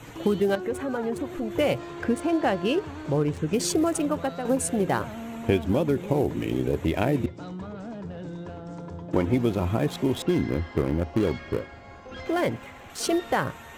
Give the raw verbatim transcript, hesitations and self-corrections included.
고등학교 삼 학년 소풍 때 그 생각이 머릿속에 심어진 것 같다고 했습니다. His mother told me that the idea when he was a high school senior during a field trip. Plant, 심다.